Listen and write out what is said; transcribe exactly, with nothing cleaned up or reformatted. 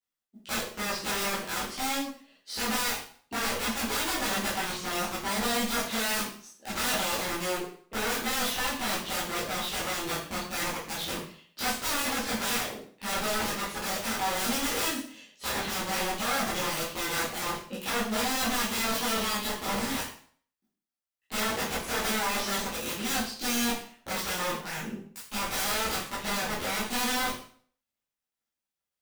get those videos out to, so that, you know, if you do have benefit from yourself, if I want to talk to you about it, and you don't really sure if I'm struggling or struggling with postpartum depression, just tell me what's about it. However, if it's a bit overwhelming it is, sometimes I enjoy the video I can out there, because many of my videos are not just on that. And if it's something where you're supposed to get your notes to, or some, um, have a